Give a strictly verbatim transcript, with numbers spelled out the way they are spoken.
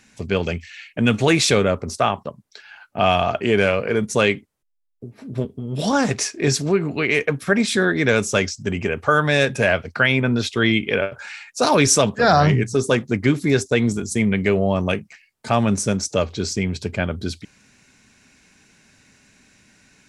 the building, and the police showed up and stopped them. Uh, you know, and it's like, what is we, we, I'm pretty sure, you know, it's like, did he get a permit to have the crane in the street? You know, it's always something, yeah. right? It's just like the goofiest things that seem to go on, like common sense stuff just seems to kind of just be